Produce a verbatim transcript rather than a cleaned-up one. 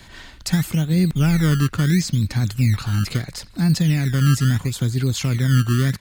تفرقه و رادیکالیسم تدوین خواهند کرد. انتونی البنیزی نخست وزیر استرالیا میگوید